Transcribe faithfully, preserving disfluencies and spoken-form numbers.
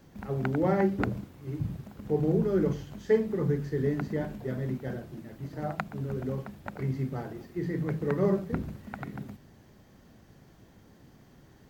a Uruguay como uno de los centros de excelencia de América Latina, quizá uno de los principales. Ese es nuestro norte.